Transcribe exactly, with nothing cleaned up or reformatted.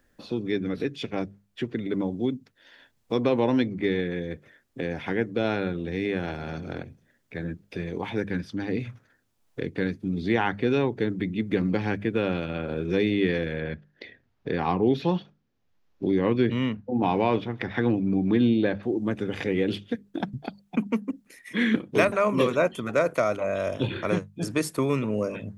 مبسوط جدا، ما لقيتش هتشوف اللي موجود. طب بقى برامج آه، آه، حاجات بقى اللي هي آه، كانت آه، واحدة كان اسمها ايه، آه، كانت مذيعة كده وكانت بتجيب جنبها كده زي آه، آه، عروسة، ويقعدوا امم. يتكلموا مع بعض. مش عارف، كان حاجة مملة فوق ما تتخيل. لا انا اول ما بدات بدات على على سبيس تون